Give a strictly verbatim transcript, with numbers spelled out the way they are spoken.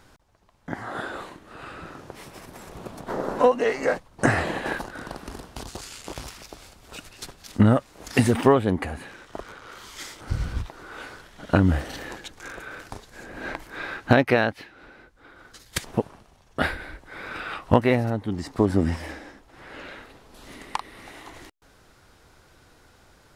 Okay, no, it's a frozen cat. Um, hi cat. Oh. Okay, I have to dispose of it.